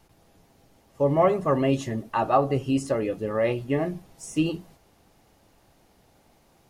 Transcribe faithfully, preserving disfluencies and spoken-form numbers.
For more information about the history of the region, see